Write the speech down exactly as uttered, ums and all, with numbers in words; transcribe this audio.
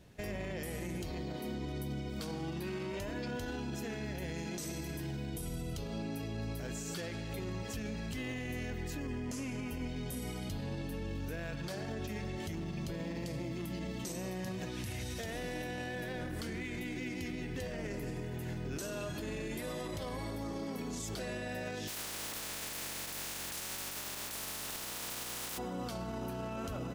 A second to give to me that magic you make, and every day love me your own special.